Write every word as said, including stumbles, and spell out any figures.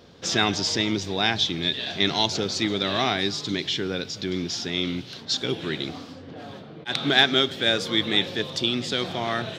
sounds the same as the last unit, and also see with our eyes to make sure that it's doing the same scope reading. At, at MoogFest, we've made fifteen so far.